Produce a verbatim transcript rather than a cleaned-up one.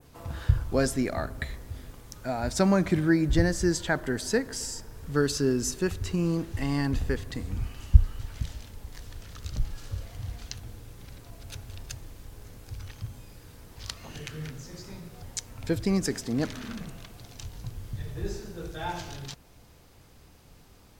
was the ark. Uh, if someone could read Genesis chapter six, verses fifteen and fifteen. fifteen and sixteen, yep. And this is the fashion